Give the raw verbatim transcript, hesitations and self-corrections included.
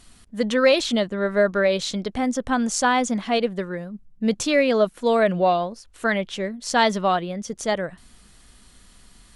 The duration of the reverberation depends upon the size and height of the room, material of floor and walls, furniture, size of audience, et cetera.